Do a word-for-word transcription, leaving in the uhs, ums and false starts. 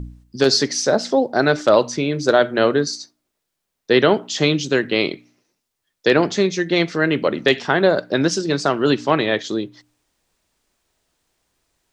the successful N F L teams that I've noticed, they don't change their game. They don't change their game for anybody. They kind of, and this is going to sound really funny, actually.